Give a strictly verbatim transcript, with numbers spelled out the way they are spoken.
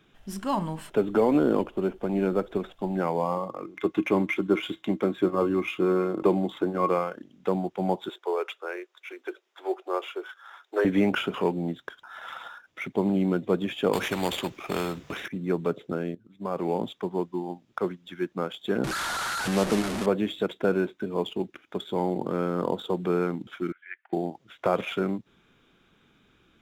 zgonów. Te zgony, o których pani redaktor wspomniała, dotyczą przede wszystkim pensjonariuszy Domu Seniora i Domu Pomocy Społecznej, czyli tych dwóch naszych największych ognisk. Przypomnijmy, dwadzieścia osiem osób w chwili obecnej zmarło z powodu kowid dziewiętnaście, natomiast dwadzieścia cztery z tych osób to są osoby w wieku starszym.